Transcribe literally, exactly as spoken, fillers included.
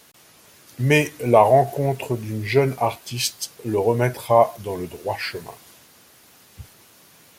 Mais la rencontre d'une jeune artiste le remettra dans le droit chemin.